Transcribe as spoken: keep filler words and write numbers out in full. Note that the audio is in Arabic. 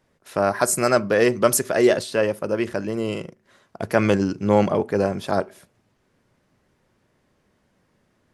فحاسس ان انا بقى ايه بمسك في اي قشاية، فده بيخليني اكمل نوم او كده، مش عارف.